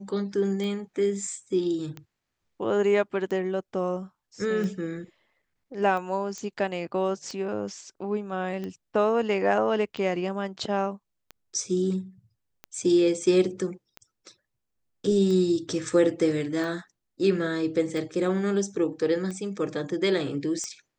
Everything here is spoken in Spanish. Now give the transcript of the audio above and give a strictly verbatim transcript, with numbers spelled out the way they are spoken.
contundente, sí. Podría perderlo todo, sí. Ujú. La música, negocios, uy, ma, el todo el legado le quedaría manchado. Sí, sí, es cierto. Y qué fuerte, ¿verdad? Y, ma, y pensar que era uno de los productores más importantes de la industria.